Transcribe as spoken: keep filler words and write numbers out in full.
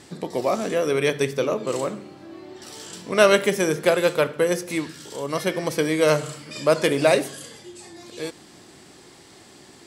Un poco baja, ya debería estar instalado, pero bueno. Una vez que se descarga Kaspersky, o no sé cómo se diga, Battery Life,